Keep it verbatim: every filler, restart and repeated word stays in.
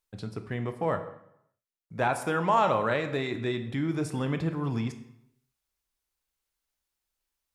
mentioned Supreme before. That's their model, right? They they do this limited release